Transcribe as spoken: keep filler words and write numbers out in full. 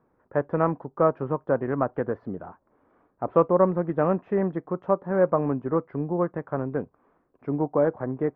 베트남 국가주석 자리를 맡게 됐습니다. 앞서 또람서 기장은 취임 직후 첫 해외 방문지로 중국을 택하는 등 중국과의 관계